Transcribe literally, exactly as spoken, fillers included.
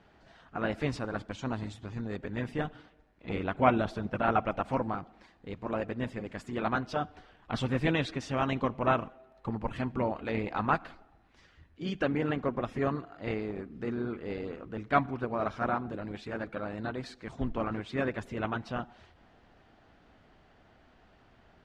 a la defensa de las personas en situación de dependencia, eh, la cual la sustentará la Plataforma eh, por la Dependencia de Castilla-La Mancha, asociaciones que se van a incorporar, como por ejemplo la A M A C, y también la incorporación eh, del, eh, del campus de Guadalajara de la Universidad de Alcalá de Henares, que junto a la Universidad de Castilla-La Mancha